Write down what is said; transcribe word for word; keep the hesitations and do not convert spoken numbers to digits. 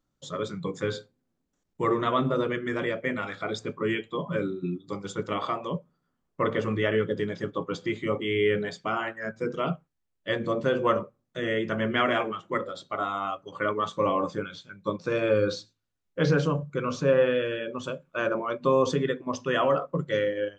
¿sabes? Entonces, por una banda también me daría pena dejar este proyecto, el donde estoy trabajando, porque es un diario que tiene cierto prestigio aquí en España, etcétera. Entonces, bueno, eh, y también me abre algunas puertas para coger algunas colaboraciones. Entonces, es eso, que no sé, no sé. Eh, de momento seguiré como estoy ahora, porque